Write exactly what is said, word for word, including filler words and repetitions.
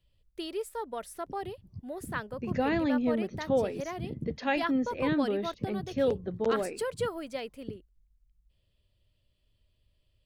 ତିରିଶ ବର୍ଷ ପରେ ମୋ ସାଙ୍ଗକୁ ଭେଟିବା ପରେ ତା ଚେହେରାରେ ବ୍ୟାପକ ପରିବର୍ତ୍ତନ ଦେଖି ଆଶ୍ଚର୍ଯ୍ୟ ହୋଇଯାଇଥିଲି।